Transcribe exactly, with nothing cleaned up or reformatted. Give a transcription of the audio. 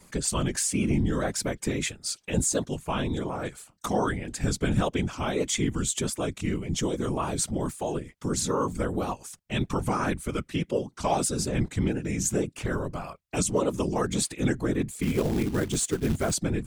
Focus on exceeding your expectations and simplifying your life. Corient has been helping high achievers just like you enjoy their lives more fully, preserve their wealth, and provide for the people, causes, and communities they care about. As one of the largest integrated fee-only registered investment advisors,